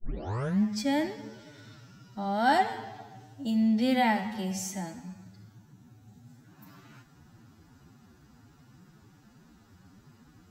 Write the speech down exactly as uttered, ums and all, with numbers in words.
चंद और इंदिरा के संग।